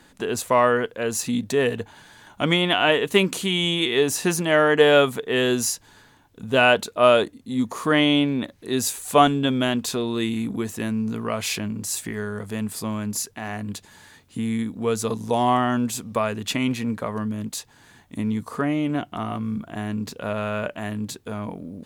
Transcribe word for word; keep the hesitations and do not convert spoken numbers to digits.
as far as he did. I mean, I think he is his narrative is that uh, Ukraine is fundamentally within the Russian sphere of influence, and he was alarmed by the change in government in Ukraine, um, and uh, and uh,